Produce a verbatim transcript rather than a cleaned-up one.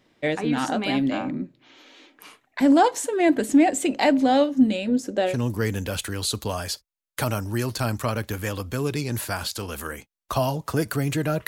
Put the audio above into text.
There is not a lame name. I love Samantha. Samantha, see, I love names that are... National-grade industrial supplies. Count on real-time product availability and fast delivery. Call, click Grainger dot